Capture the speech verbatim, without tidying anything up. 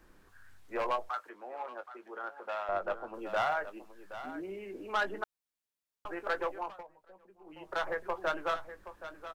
violar o patrimônio, a segurança da, da comunidade e imaginar para de alguma forma contribuir para a ressocialização